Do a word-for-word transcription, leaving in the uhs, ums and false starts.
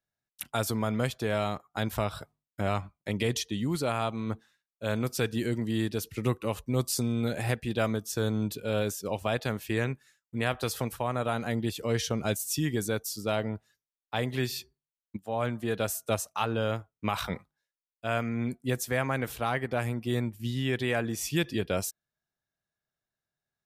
Also man möchte ja einfach ja, engaged User haben, äh, Nutzer, die irgendwie das Produkt oft nutzen, happy damit sind, äh, es auch weiterempfehlen. Und ihr habt das von vornherein eigentlich euch schon als Ziel gesetzt, zu sagen, eigentlich wollen wir, dass das alle machen. Ähm, jetzt wäre meine Frage dahingehend, wie realisiert ihr das?